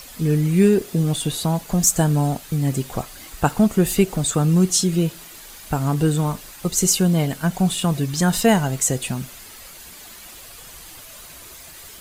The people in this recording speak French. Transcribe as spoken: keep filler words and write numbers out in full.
le lieu où on se sent constamment inadéquat. Par contre, le fait qu'on soit motivé par un besoin obsessionnel, inconscient de bien faire avec Saturne,